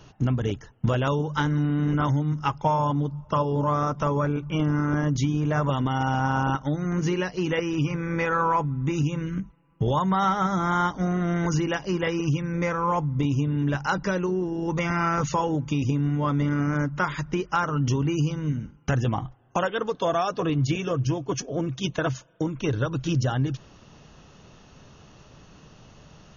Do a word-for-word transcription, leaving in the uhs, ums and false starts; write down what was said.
Number एक, वलौ अन्नहुम अक़ामुत तौरात वल इंजील वमा उन्ज़िला इलैहिम मिर रब्बिहिम वमा उन्ज़िला इलैहिम मिर रब्बिहिम लअकलू मिन फ़ौक़िहिम व मिन तहति अर्जुलिहिम। तर्जुमा, और अगर वो तौरात और इंजील और जो कुछ उनकी तरफ उनके रब की जानिब